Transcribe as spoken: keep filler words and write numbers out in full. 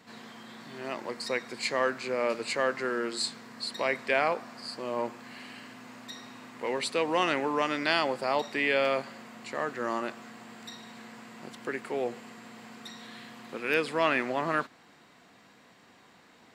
Yeah, it looks like the charge, uh, the charger is spiked out. So, but we're still running. We're running now without the uh, charger on it. That's pretty cool. But it is running one hundred percent.